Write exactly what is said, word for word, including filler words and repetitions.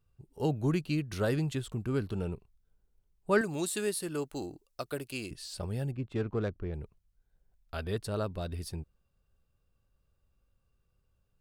ఓ గుడికి డ్రైవింగ్ చేసుకుంటూ వెళ్తున్నాను, వాళ్ళు మూసివేసే లోపు అక్కడికి సమయానికి చేరుకోలేకపోయాను, అదే చాలా బాధేసింది.